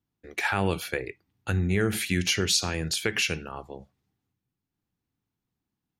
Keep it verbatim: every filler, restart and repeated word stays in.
Caliphate, a near-future science fiction novel.